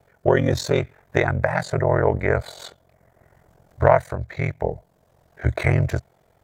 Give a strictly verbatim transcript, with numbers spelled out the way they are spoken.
where you see the ambassadorial gifts brought from people who came to